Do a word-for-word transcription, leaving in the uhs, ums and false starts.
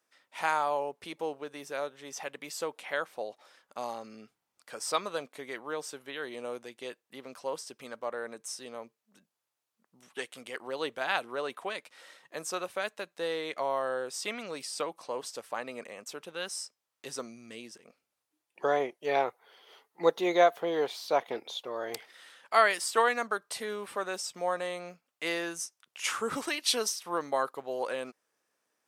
how people with these allergies had to be so careful, um, because some of them could get real severe. You know, they get even close to peanut butter, and it's, you know, it can get really bad really quick. And so the fact that they are seemingly so close to finding an answer to this is amazing. Right, yeah. What do you got for your second story? All right, story number two for this morning is truly just remarkable, and